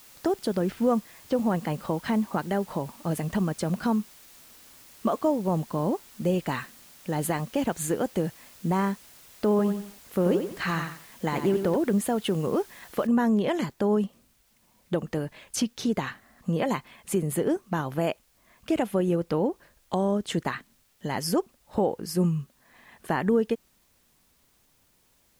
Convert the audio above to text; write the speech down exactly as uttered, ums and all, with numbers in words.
tốt cho đối phương trong hoàn cảnh khó khăn hoặc đau khổ ở dạng thâm mật chấm com. Mẫu câu gồm có đê cả là dạng kết hợp giữa từ na, tôi với khà là yếu tố đứng sau chủ ngữ vẫn mang nghĩa là tôi. Động từ chikida nghĩa là gìn giữ, bảo vệ, kết hợp với yếu tố ojuda là giúp, hộ, dùm và đuôi cái